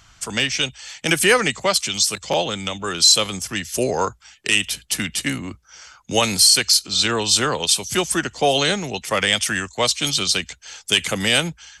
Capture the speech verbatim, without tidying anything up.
information. And if you have any questions, the call-in number is seven three four, eight two two, one six zero zero. So feel free to call in. We'll try to answer your questions as they they come in.